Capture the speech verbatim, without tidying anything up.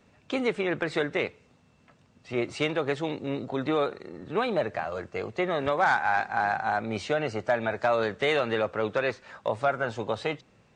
¿Quién define el precio del té? Si, siento que es un, un cultivo... No hay mercado del té. Usted no, no va a, a, a Misiones y está el mercado del té donde los productores ofertan su cosecha.